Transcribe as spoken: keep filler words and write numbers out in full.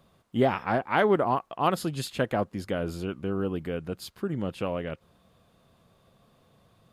Yeah, I, I would honestly just check out these guys. They're, they're really good. That's pretty much all I got.